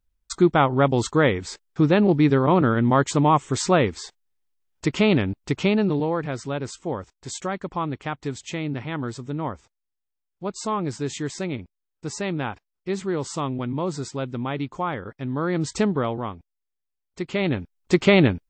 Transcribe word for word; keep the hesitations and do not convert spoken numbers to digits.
scoop out rebels' graves, who then will be their owner and march them off for slaves. To Canaan, to Canaan the Lord has led us forth, to strike upon the captives' chain the hammers of the north. What song is this you're singing? The same that Israel sung when Moses led the mighty choir, and Miriam's timbrel rung. To Canaan, to Canaan,